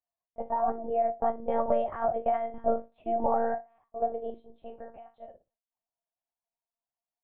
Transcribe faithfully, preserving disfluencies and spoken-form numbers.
Down here, but no way out again. Host two more Elimination Chamber matches.